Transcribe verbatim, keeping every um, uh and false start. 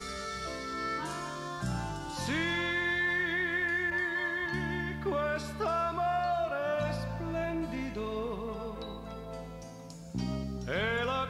Sì, quest'amore splendido è la